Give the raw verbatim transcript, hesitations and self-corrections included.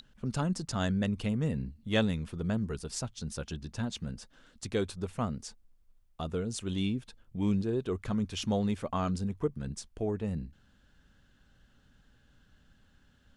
From time to time men came in, yelling for the members of such and such a detachment to go to the front. Others, relieved, wounded, or coming to Smolny for arms and equipment, poured in.